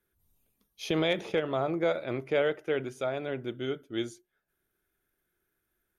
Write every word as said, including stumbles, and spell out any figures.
She made her manga and character designer debut with